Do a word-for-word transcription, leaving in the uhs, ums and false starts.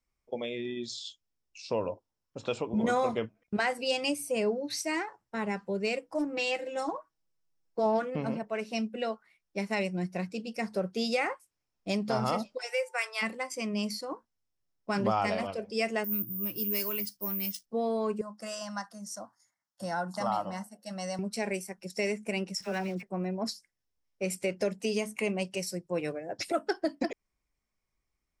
¿Coméis solo? Esto es como- No, porque... más bien es- se usa para poder comerlo con, o Ujú. sea, por ejemplo, ya sabes, nuestras típicas tortillas, entonces Ajá. puedes bañarlas en eso cuando están Vale, las vale. tortillas las, m- y luego les pones pollo, crema, queso, que ahorita me, me Claro. hace que me dé mucha risa, que ustedes creen que solamente comemos este, tortillas, crema y queso y pollo, ¿verdad?